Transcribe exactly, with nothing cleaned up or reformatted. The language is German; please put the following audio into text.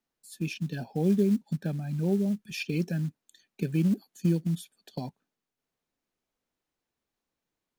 Zwischen der Holding und der Mainova besteht ein Gewinnabführungsvertrag.